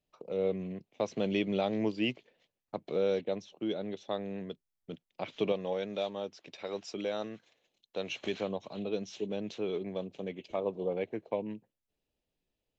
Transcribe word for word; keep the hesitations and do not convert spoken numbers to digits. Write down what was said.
ähm, fast mein Leben lang Musik. Habe äh, ganz früh angefangen mit, mit acht oder neun damals Gitarre zu lernen. Dann später noch andere Instrumente, irgendwann von der Gitarre sogar weggekommen.